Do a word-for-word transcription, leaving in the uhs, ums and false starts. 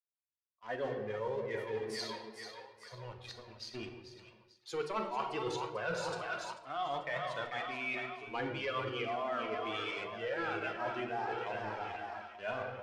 I don't know if it's. Come on, just let me see. So it's on Oculus Quest. Oh, okay. So that might be. Might be on V R. Would be. Yeah, I'll do that. I'll do that. Yeah.